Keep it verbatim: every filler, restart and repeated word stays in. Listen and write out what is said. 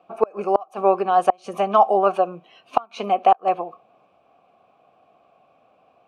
I've worked with lots of organisations and not all of them function at that level.